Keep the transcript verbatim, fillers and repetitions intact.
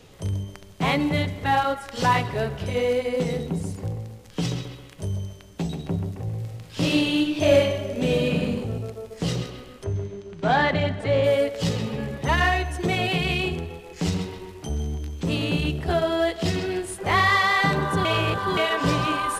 and it felt like a kiss. He hit me, but it didn't hurt me. He couldn't stand to hear me